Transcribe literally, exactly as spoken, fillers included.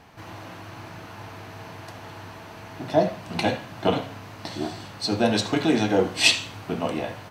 Okay? Okay, got it. Yeah. So then as quickly as I go, but not yet.